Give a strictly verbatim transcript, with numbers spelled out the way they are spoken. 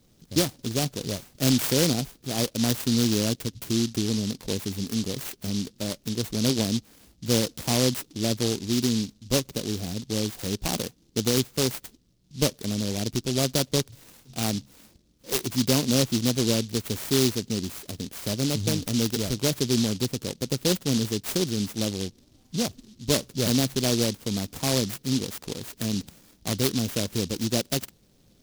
Yeah, exactly. Yeah, and fair enough. I, my senior year, I took two dual enrollment courses in English, and uh, English one oh one. The college level reading book that we had was Harry Potter, the very first book, and I know a lot of people love that book. Um, if you don't know, if you've never read, it's a series of maybe I think seven of mm-hmm. them, and they get yeah. progressively more difficult. But the first one is a children's level yeah. book, yeah. and that's what I read for my college English course. And I'll date myself here, but you got ex-